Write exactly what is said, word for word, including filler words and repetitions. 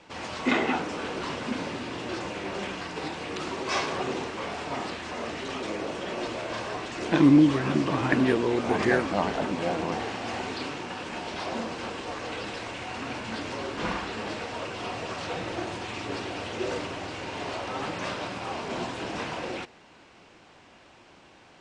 I'm moving in behind you a little bit here. No, I can get out of the way.